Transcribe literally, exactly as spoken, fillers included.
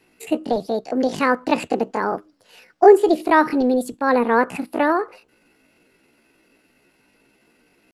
getref het om die geld terug te betaal. Ons het die vraag in die munisipale raad gevra